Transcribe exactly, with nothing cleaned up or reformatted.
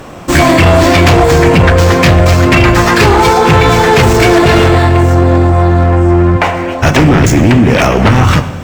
אתם מאזינים לארבע